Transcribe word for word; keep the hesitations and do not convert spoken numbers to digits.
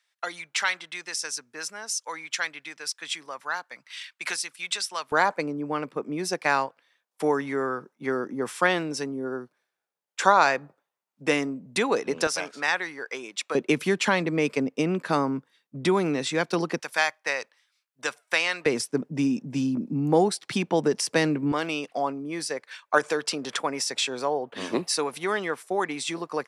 are you trying to do this as a business, or are you trying to do this because you love rapping? Because if you just love rapping and you want to put music out for your your your friends and your tribe, then do it. It doesn't matter your age. But if you're trying to make an income doing this, you have to look at the fact that the fan base, the the the most people that spend money on music are thirteen to twenty-six years old. Mm-hmm. So if you're in your forties, you look like